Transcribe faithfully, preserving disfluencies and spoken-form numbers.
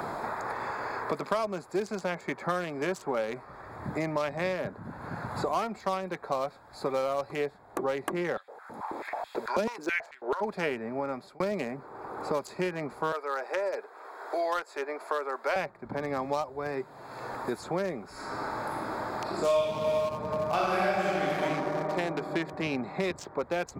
But the problem is this is actually turning this way in my hand. So I'm trying to cut so that I'll hit right here. The blade's actually rotating when I'm swinging, so it's hitting further ahead, or it's hitting further back, depending on what way it swings. So I'm actually doing ten to fifteen hits, but that's